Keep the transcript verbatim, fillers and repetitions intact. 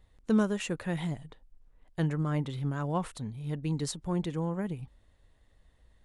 The mother shook her head, and reminded him how often he had been disappointed already.